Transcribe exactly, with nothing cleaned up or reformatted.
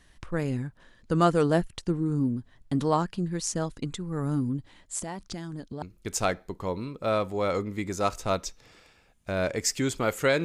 prayer, the mother left the room and locking herself into her own, sat down at last. Gezeigt bekommen, äh, wo er irgendwie gesagt hat, uh, excuse my friend.